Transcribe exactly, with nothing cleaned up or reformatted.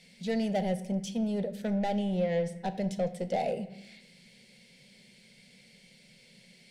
journey that has continued for many years up until today.